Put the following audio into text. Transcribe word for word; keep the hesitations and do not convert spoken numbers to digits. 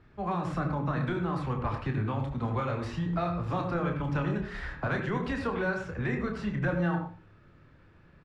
Reims, Saint-Quentin et Denain sur le parquet de Nantes. Coup d'envoi là aussi à vingt heures. Et puis on termine avec du hockey sur glace. Les Gothiques d'Amiens